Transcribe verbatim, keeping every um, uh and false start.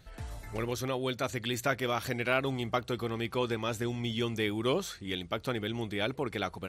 Bueno, pues una vuelta ciclista que va a generar un impacto económico de más de un millón de euros y el impacto a nivel mundial porque la cooperación